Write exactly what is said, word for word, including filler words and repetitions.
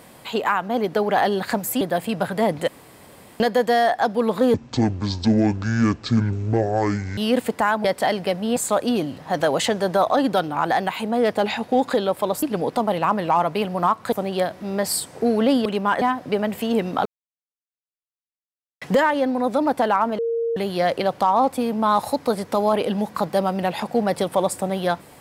أعمال الدورة الخمسين في بغداد. ندد أبو الغيط بازدواجية المعايير في التعامل الجميع إسرائيل هذا، وشدد أيضا على أن حماية الحقوق الفلسطينية لمؤتمر العمل العربي المنعقد مسؤولية مع بمن فيهم، داعيا منظمة العمل الدولية إلى التعاطي مع خطة الطوارئ المقدمة من الحكومة الفلسطينية